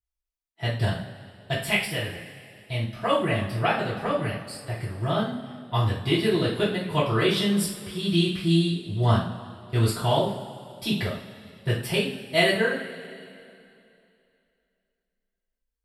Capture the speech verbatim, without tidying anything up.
had done a text editor and programmed to write other programs that could run on the Digital Equipment Corporation's P D P one. It was called TECO, the Tape Editor